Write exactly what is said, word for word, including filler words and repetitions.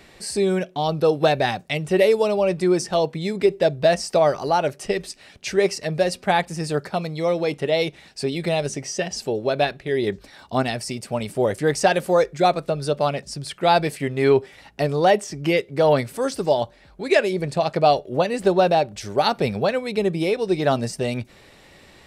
soon on the web app. And today what I want to do is help you get the best start. A lot of tips, tricks, and best practices are coming your way today so you can have a successful web app period on F C twenty-four. If you're excited for it, drop a thumbs up on it, subscribe if you're new, and let's get going. First of all, we got to even talk about when is the web app dropping? When are we going to be able to get on this thing?